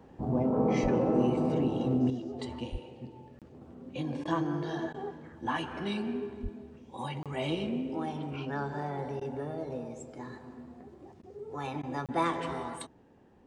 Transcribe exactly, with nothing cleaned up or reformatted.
When shall we three meet again? In thunder, lightning, or in rain? When the hurly-burly's done. When the battle's